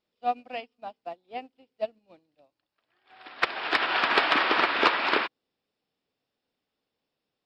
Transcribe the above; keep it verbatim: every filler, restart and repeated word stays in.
hombres más valientes del mundo.